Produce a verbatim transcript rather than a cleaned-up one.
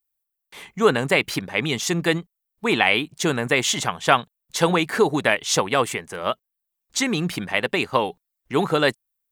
若能在品牌面生根，未来就能在市场上成为客户的首要选择。知名品牌的背后，融合了